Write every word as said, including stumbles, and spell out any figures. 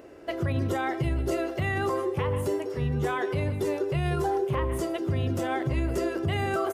The cream jar, ooh, ooh, ooh. Cats in the cream jar, ooh, ooh, ooh. Cats in the cream jar, ooh, ooh, ooh.